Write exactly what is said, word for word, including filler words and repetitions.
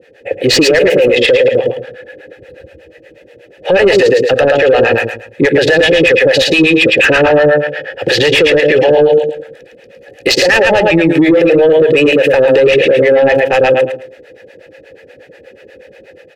You see, everything is changeable. Why is it about your life, your possessions, your prestige, your power, a position that you hold? Is that what you really want to be the foundation of your life?